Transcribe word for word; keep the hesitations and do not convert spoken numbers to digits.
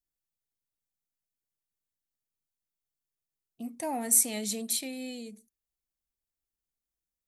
Então, assim, a gente